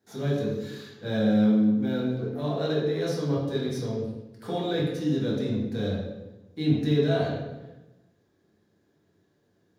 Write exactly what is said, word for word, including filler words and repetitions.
Så vet jag. Eh, men ja, det, det är som att det liksom kollektivet inte, inte är där.